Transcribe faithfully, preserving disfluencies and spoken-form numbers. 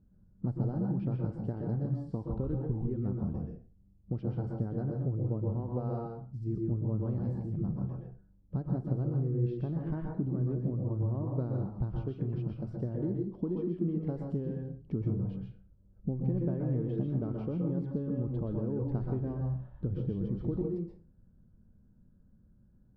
مثلا مشخص کردن ساختار کلی مقاله، مشخص کردن عنوان‌ها و زیرعنوان‌های اصلی مقاله. بعد مثلا نوشتن هر کدوم از این عنوان‌ها و بخشایی که مشخص کردید خودش میتونه یه تسک جدا باشه. ممکنه برای نوشتن این بخش‌ها نیاز به مطالعه و تحقیق داشته باشید. خود